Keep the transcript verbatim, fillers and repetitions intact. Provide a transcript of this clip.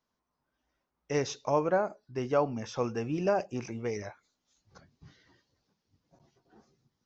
És obra de Jaume Soldevila i Ribera.